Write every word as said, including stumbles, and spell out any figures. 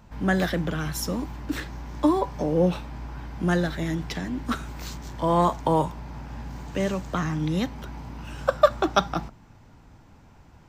Malaki braso? Oo. Malaki ang tiyan? Oo. Pero pangit?